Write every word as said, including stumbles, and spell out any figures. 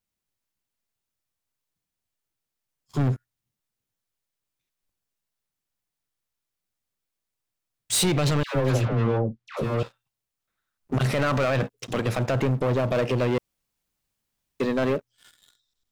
Mm. Sí, pásame la ubicación. Más que nada, por a ver, porque falta tiempo ya para que lo lleve al veterinario.